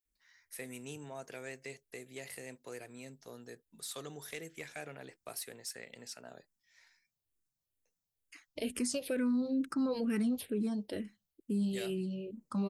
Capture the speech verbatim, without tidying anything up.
feminismo a través de este viaje de empoderamiento donde solo mujeres viajaron al espacio en ese, en esa nave. Es que sí fueron como mujeres influyentes Ya. y como